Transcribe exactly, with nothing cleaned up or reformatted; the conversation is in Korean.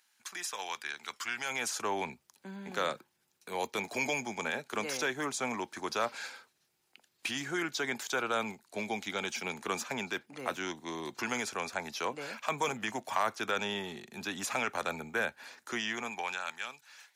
플리스 어워드예요. 그러니까 불명예스러운 음. 그러니까 어떤 공공 부분에 그런 예. 투자의 효율성을 높이고자 비효율적인 투자를 한 공공기관에 주는 그런 상인데 네. 아주 그 불명예스러운 상이죠. 네. 한 번은 미국 과학재단이 이제 이 상을 받았는데 그 이유는 뭐냐 하면